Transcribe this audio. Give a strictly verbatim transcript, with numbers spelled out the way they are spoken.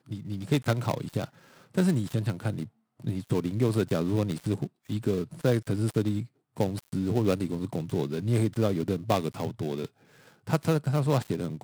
你你你可以参考一下。但是你想想看，你你左邻右舍，假如说你是一个在程式设计公司或软体公司工作的人，你也可以知道有的人 bug 超多的。他他他说他写的很